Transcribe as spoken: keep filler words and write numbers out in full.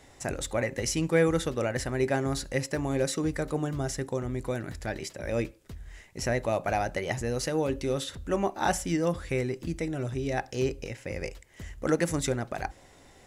A los cuarenta y cinco euros o dólares americanos, este modelo se ubica como el más económico de nuestra lista de hoy. Es adecuado para baterías de doce voltios, plomo ácido, gel y tecnología E F B, por lo que funciona para